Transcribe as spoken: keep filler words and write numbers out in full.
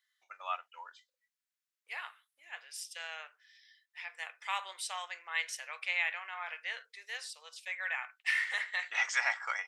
opened a lot of doors for me. Yeah, yeah, just uh, have that problem-solving mindset. Okay, I don't know how to do this, so let's figure it out. Exactly.